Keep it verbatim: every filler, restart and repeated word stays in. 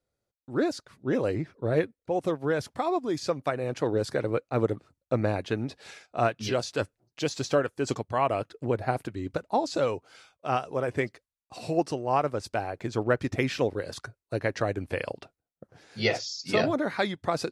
risk, really, right? Both a risk, probably some financial risk, I would, I would have imagined, uh, yeah. just, a, just to start a physical product would have to be. But also, uh, what I think holds a lot of us back is a reputational risk, like I tried and failed. Yes. So yeah. I wonder how you process,